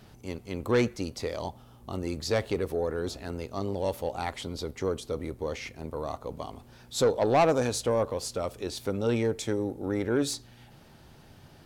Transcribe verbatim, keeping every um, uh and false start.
in, in great detail on the executive orders and the unlawful actions of George W. Bush and Barack Obama. So a lot of the historical stuff is familiar to readers.